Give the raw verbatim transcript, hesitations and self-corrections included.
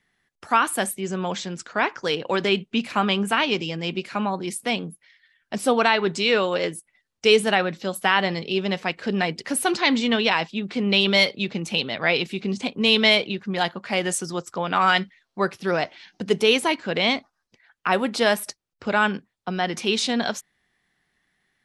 process these emotions correctly, or they become anxiety and they become all these things. And so what I would do is days that I would feel sad, and even if I couldn't, I, because sometimes, you know, yeah, if you can name it, you can tame it, right? If you can t- name it, you can be like, okay, this is what's going on, work through it. But the days I couldn't, I would just put on a meditation of